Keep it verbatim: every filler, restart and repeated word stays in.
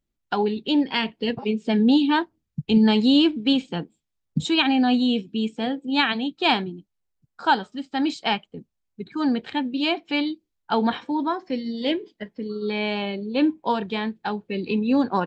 أو ال inactive بنسميها النايف بي سيلز. شو يعني نايف بي سيلز؟ يعني كامنة، خلص لسه مش active، بتكون متخبية في ال أو محفوظة في الليمف في الليمف أورجانز أو في الإميون أورجانز.